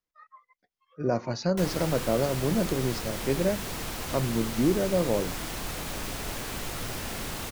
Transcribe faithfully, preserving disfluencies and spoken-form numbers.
La façana és rematada amb una cornisa de pedra amb motllura de gol.